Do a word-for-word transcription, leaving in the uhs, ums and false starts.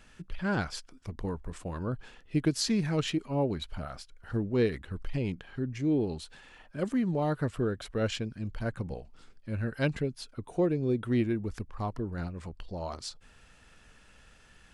He passed the poor performer. He could see how she always passed, her wig, her paint, her jewels, every mark of her expression impeccable, and her entrance accordingly greeted with the proper round of applause.